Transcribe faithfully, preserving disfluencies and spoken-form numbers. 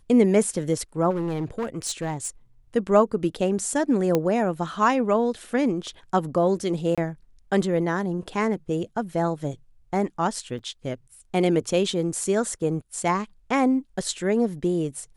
In the midst of this growing and important stress, the broker became suddenly aware of a high-rolled fringe of golden hair under a nodding canopy of velvet and ostrich tips, an imitation sealskin sack, and a string of beads